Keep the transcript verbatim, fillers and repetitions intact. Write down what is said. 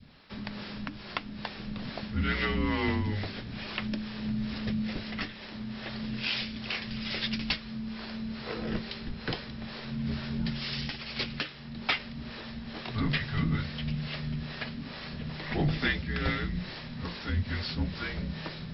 I'm thinking, I'm thinking something.